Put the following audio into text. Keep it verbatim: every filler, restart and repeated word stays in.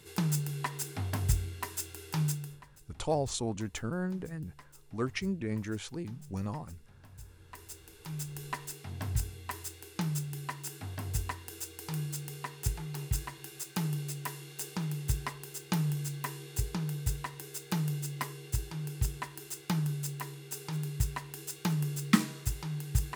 The tall soldier turned and, lurching dangerously, went on.